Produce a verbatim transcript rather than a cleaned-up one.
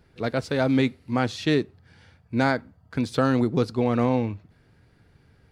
Like I say, I make my shit not concerned with what's going on